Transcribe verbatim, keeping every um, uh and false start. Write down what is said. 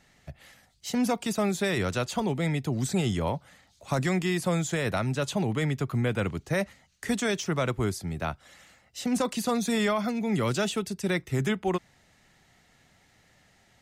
심석희 선수의 여자 천오백 미터 우승에 이어 곽윤기 선수의 남자 천오백 미터 금메달을 보태 쾌조의 출발을 보였습니다. 심석희 선수에 이어 한국 여자 쇼트트랙 대들보로